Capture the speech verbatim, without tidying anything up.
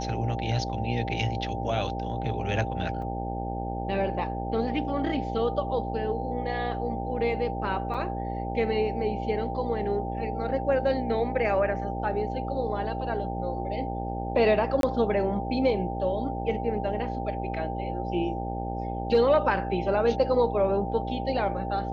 ¿Es alguno que hayas comido y que hayas dicho, wow, tengo que volver a comerlo? La verdad, no sé si fue un risotto o fue una, un puré de papa que me, me hicieron como en un, eh, no recuerdo el nombre ahora, o sea, también soy como mala para los nombres, pero era como sobre un pimentón y el pimentón era súper picante, eso sí. Yo no lo partí, solamente como probé un poquito y la verdad estaba